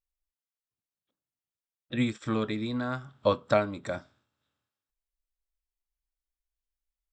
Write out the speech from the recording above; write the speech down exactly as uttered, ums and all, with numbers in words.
Trifluoridina oftálmica.